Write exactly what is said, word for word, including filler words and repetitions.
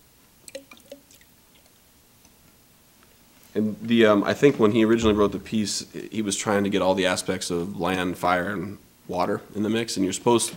And the um, I think when he originally wrote the piece, he was trying to get all the aspects of land, fire, and water in the mix. And you're supposed